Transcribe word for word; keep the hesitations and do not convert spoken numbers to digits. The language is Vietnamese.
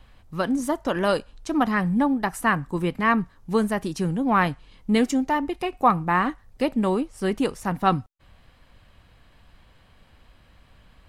vẫn rất thuận lợi cho mặt hàng nông đặc sản của Việt Nam vươn ra thị trường nước ngoài nếu chúng ta biết cách quảng bá, kết nối, giới thiệu sản phẩm.